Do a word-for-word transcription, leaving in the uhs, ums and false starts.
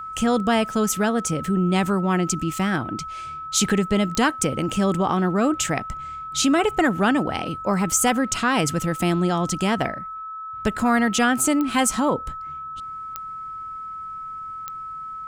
killed by a close relative who never wanted to be found. She could have been abducted and killed while on a road trip. She might have been a runaway or have severed ties with her family altogether. But Coroner Johnson has hope.